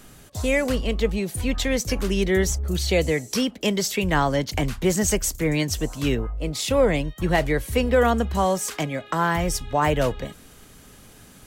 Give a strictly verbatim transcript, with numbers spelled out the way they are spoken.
Here we interview futuristic leaders who share their deep industry knowledge and business experience with you, ensuring you have your finger on the pulse and your eyes wide open.